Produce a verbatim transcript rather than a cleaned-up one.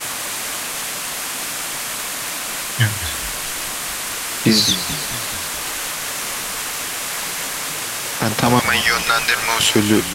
Evet. Biz ben tamamen yönlendirme usulü